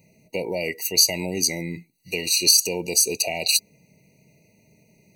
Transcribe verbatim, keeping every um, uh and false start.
but like for some reason there's just still this attached